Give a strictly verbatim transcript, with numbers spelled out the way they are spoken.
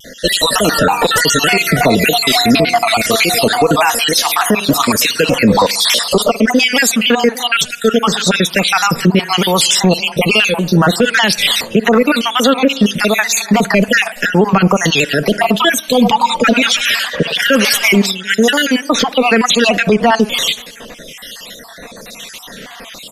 Mañana últimas y por lo famosos un banco de tierra. Te calculas un poco con Dios. No podemos en la capital.